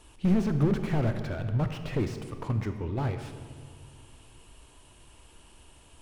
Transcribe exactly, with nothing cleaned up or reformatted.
He has a good character and much taste for conjugal life.